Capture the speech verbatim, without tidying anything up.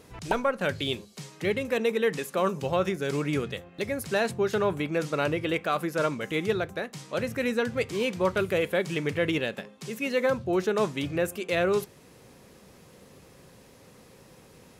Number thirteen, trading करने के लिए डिस्काउंट बहुत ही जरूरी होते हैं, लेकिन स्प्लैश पोशन ऑफ वीकनेस बनाने के लिए काफी सारा मटेरियल लगता है और इसके रिजल्ट में एक बॉटल का इफेक्ट लिमिटेड ही रहता है। इसकी जगह हम पोशन ऑफ वीकनेस की एरोज